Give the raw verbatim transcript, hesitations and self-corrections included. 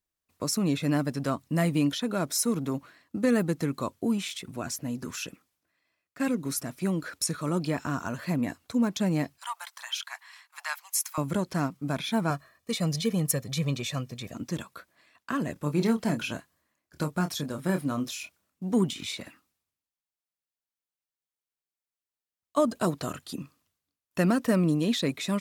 Posunie się nawet do największego absurdu, byleby tylko ujść własnej duszy. Carl Gustav Jung, Psychologia a alchemia. Tłumaczenie Robert Reszke. Wydawnictwo Wrota, Warszawa, tysiąc dziewięćset dziewięćdziesiąty dziewiąty rok. Ale powiedział także: kto patrzy do wewnątrz, budzi się. Od autorki. Tematem niniejszej książki